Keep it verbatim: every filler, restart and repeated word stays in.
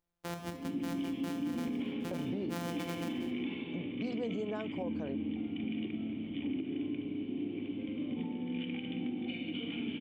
Tabii, bilmediğinden korkarım.